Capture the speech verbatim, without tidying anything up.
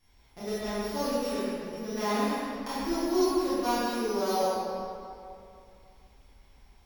And as I'm so interested in the matter, I feel moved to advise you all